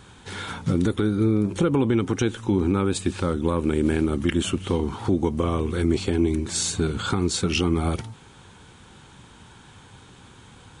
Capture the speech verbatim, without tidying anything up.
Dakle, trebalo bi na početku navesti ta glavna imena. Bili su to Hugo Ball, Amy Hennings, Hans Jean Art,